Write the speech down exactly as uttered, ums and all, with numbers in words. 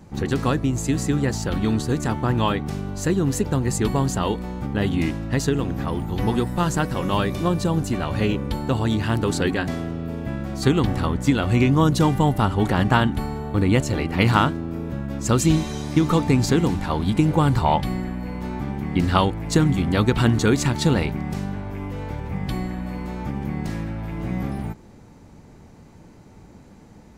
除咗改變少少日常用水習慣外，使用適當嘅小幫手，例如喺水龍頭同沐浴花灑頭內安裝節流器，都可以慳到水㗎。水龍頭節流器嘅安裝方法好簡單，我哋一齊嚟睇下。首先要確定水龍頭已經關妥，然後將原有嘅噴嘴拆出嚟，